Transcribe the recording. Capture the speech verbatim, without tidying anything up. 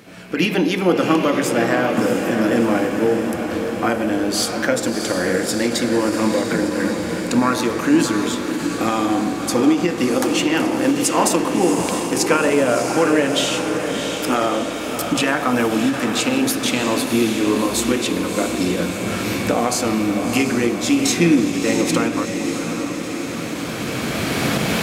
But even even with the humbuckers that I have the, in, the, in my old Ibanez custom guitar here, it's an A T one humbucker and they're DiMarzio Cruisers. Um, so let me hit the other channel. And it's also cool, it's got a uh, quarter inch uh, jack on there where you can change the channels via your remote switching. And I've got the, uh, the awesome Gig Rig G two Daniel Steinhardt.